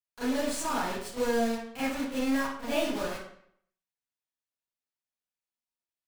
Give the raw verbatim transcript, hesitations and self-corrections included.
on those sides where everything not they were.